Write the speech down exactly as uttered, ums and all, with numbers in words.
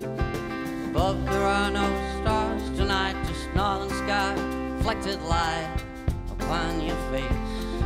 Above there are no stars tonight, just northern sky, reflected light upon your face.